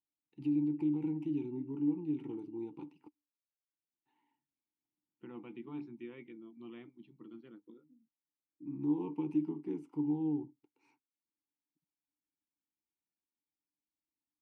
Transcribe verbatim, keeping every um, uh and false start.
Yo siento que el barranquillero es muy burlón y el rolo es muy apático. Pero apático en el sentido de que no, no le dan mucha importancia a las cosas. No, apático que es como,